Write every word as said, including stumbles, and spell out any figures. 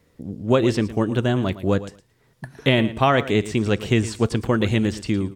what is important to them, like what, and Parik, it seems like his, what's important to him is to